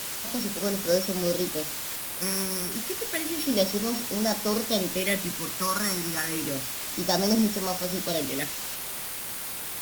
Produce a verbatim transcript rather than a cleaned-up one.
Y por los productos son muy ricos. ¿Y qué te parece si le hacemos una torta entera tipo torre de brigadeiro? Y también es mucho más fácil para el que la